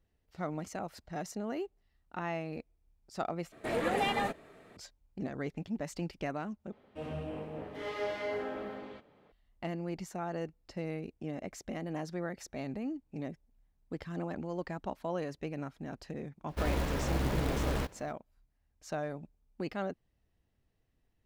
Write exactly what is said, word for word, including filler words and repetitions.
for myself personally, I, so obviously, you know, Rethink Investing together. And we decided to, you know, expand. And as we were expanding, you know, we kind of went, well, look, our portfolio is big enough now to operate as a single business itself. So we kind of